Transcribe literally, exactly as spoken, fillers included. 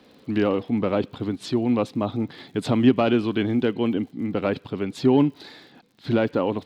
wir auch im Bereich Prävention was machen. Jetzt haben wir beide so den Hintergrund im, im Bereich Prävention. Vielleicht da auch noch